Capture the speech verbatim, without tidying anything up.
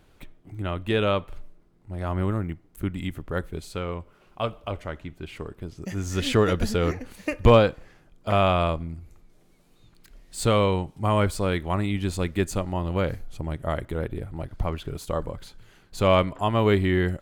you know, get up. I'm like, oh man, we don't need food to eat for breakfast. So I'll I'll try to keep this short because this is a short episode. But um, so my wife's like, why don't you just like get something on the way? So I'm like, all right, good idea. I'm like, I'll probably just go to Starbucks. So I'm on my way here.